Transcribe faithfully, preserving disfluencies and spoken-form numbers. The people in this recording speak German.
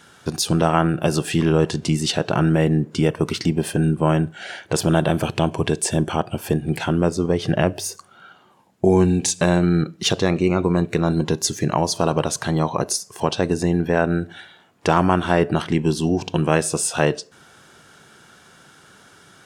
Schon daran, also viele Leute, die sich halt anmelden, die halt wirklich Liebe finden wollen, dass man halt einfach da einen potenziellen Partner finden kann bei so welchen Apps. Und ähm, ich hatte ja ein Gegenargument genannt mit der zu vielen Auswahl, aber das kann ja auch als Vorteil gesehen werden, da man halt nach Liebe sucht und weiß, dass halt